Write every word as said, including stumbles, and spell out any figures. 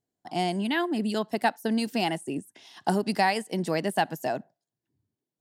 And, you know, maybe you'll pick up some new fantasies. I hope you guys enjoy this episode.